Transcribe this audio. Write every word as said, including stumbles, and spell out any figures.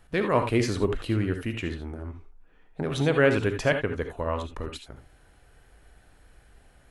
They were all cases with peculiar features in them, and it was never as a detective that Quarles approached them.